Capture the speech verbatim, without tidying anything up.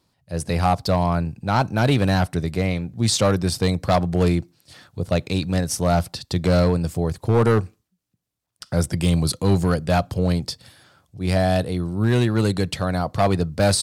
as they hopped on, not not even after the game. We started this thing probably with like eight minutes left to go in the fourth quarter. As the game was over at that point, we had a really, really good turnout, probably the best